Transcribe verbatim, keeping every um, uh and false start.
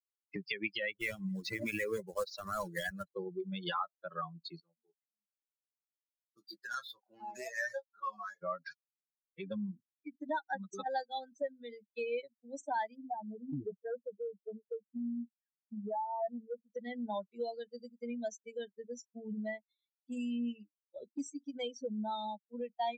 क्योंकि अभी क्या है कि हम मुझे मिले हुए बहुत समय हो गया है ना, तो भी मैं याद कर रहा हूँ चीजों को, तो कितना सुकून दे है। ओह माय गॉड, एकदम इतना अच्छा मतलब लगा उनसे मिलके, वो सारी मेमोरी रिकॉल करके एकदम से कि यार हम लोग कितने नॉटी हुआ करते थे, कितनी मस्ती करते थे स्कूल में, कि किसी की नहीं सुनना, पूरे टाइम